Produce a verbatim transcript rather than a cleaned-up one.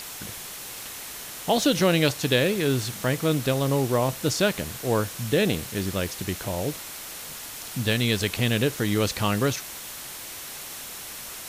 Also joining us today is Franklin Delano Roth the Second, or Denny as he likes to be called. Denny is a candidate for U S Congress